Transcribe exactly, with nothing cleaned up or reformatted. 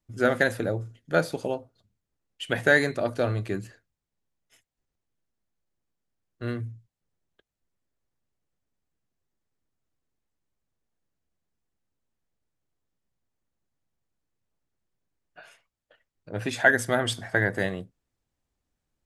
زي ما كانت في الاول بس وخلاص. مش محتاج انت اكتر من كده. امم. مفيش حاجة اسمها مش هتحتاجها تاني.